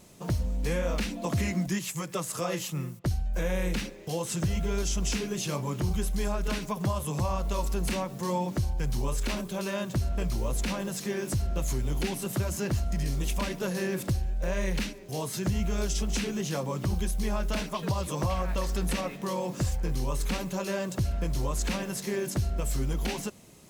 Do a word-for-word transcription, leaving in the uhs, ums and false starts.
Yeah, doch gegen dich wird das reichen. Ey, große Liga ist schon chillig, aber du gehst mir halt einfach mal so hart auf den Sack, Bro. Denn du hast kein Talent, denn du hast keine Skills, dafür eine große Fresse, die dir nicht weiterhilft. Ey, große Liga ist schon chillig, aber du gehst mir halt einfach mal so hart auf den Sack, Bro. Denn du hast kein Talent, denn du hast keine Skills, dafür eine große